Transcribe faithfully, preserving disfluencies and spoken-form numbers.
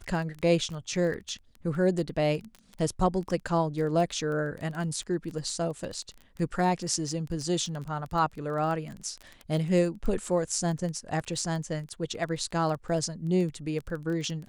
Congregational Church, who heard the debate, has publicly called your lecturer an unscrupulous sophist who practices imposition upon a popular audience, and who put forth sentence after sentence which every scholar present knew to be a perversion